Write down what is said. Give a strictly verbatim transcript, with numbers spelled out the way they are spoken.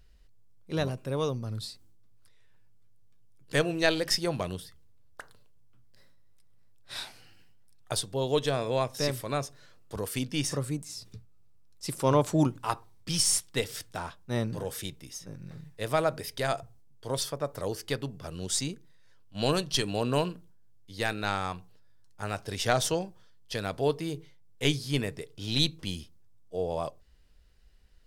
Ήλα, λατρεύω τον Πανούση. Πες μου μια λέξη για τον Πανούση. Ας σου πω εγώ και να δω αν συμφωνάς. Προφήτης. Προφήτης. Συμφωνώ φουλ. Απίστευτα ναι, ναι. προφήτης. Ναι, ναι. Έβαλα παιδιά πρόσφατα τραούθια του Πανούση μόνο και μόνο για να ανατριχιάσω και να πω ότι έγινε λείπει ο